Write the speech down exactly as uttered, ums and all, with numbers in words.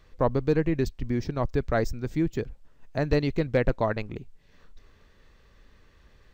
probability distribution of the price in the future, and then you can bet accordingly.